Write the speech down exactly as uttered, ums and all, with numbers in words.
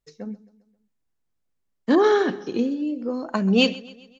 Esse filme. Ah, Igor, amigo.